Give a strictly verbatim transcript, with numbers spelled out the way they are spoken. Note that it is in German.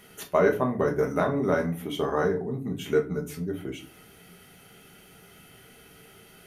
Beifang bei der Langleinenfischerei und mit Schleppnetzen gefischt.